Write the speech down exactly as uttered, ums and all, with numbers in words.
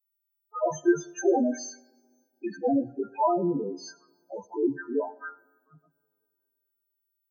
Cassius Chaunus is one of the pioneers of Greek rock.